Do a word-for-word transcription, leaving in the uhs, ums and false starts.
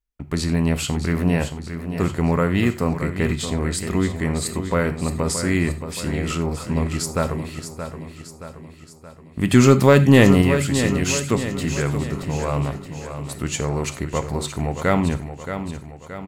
на позеленевшем бревне. Только муравьи тонкой коричневой струйкой наступают на босые в синих жилах ноги старухи. «Ведь уже два дня не ешь, сидишь, чтоб тебя!» — выдохнула она, стуча ложкой по плоскому камню.